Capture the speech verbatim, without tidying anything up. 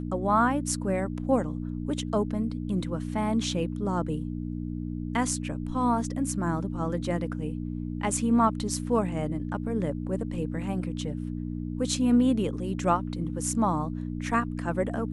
a wide square portal which opened into a fan-shaped lobby. Estra paused and smiled apologetically as he mopped his forehead and upper lip with a paper handkerchief, which he immediately dropped into a small, trap-covered opening.